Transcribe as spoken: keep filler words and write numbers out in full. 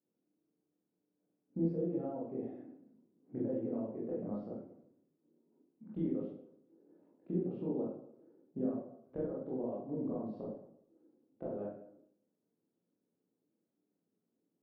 Missä ikinä ootkin, mitä ikinä ootkin tekemässä. Kiitos. Kiitos sulle ja tervetuloa mun kanssa tälle